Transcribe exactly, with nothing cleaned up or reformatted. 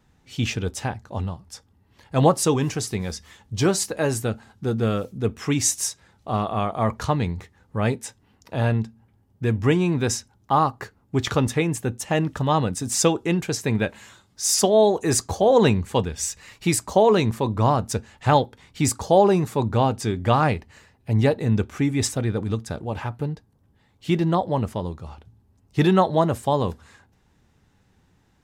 he should attack or not. And what's so interesting is, just as the the the, the priests uh, are, are coming, right, and they're bringing this ark which contains the Ten Commandments, it's so interesting that Saul is calling for this. He's calling for God to help. He's calling for God to guide. And yet in the previous study that we looked at, what happened? He did not want to follow God. He did not want to follow